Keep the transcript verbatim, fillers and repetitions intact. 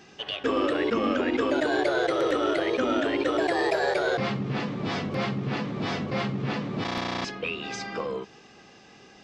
Space Ghost.